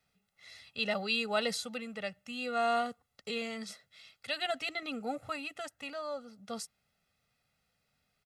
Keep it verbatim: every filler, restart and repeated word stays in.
Y la Wii igual es súper interactiva. Es... Creo que no tiene ningún jueguito estilo dos